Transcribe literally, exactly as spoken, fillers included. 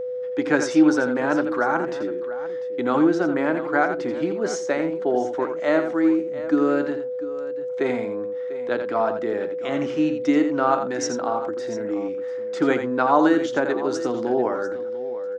because he was a man of gratitude. You know, he was a man of gratitude. He was thankful for every good thing that God did. And he did not miss an opportunity to acknowledge that it was the Lord